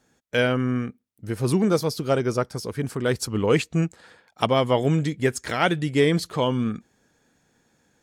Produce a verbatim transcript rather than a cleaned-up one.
Ähm, wir versuchen das, was du gerade gesagt hast, auf jeden Fall gleich zu beleuchten. Aber warum die, jetzt gerade die Gamescom